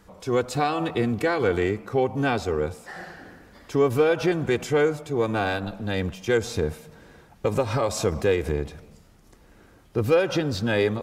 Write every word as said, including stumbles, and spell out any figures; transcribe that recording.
to a town in Galilee called Nazareth, to a virgin betrothed to a man named Joseph, of the house of David. The virgin's name